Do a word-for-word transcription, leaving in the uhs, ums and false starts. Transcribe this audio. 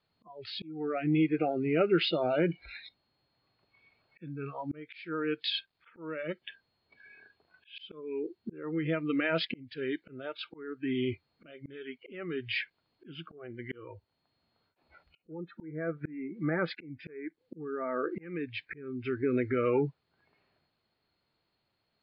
I'll see where I need it on the other side, and then I'll make sure it's correct. So there we have the masking tape, and that's where the magnetic image is going to go. Once we have the masking tape where our image pins are going to go,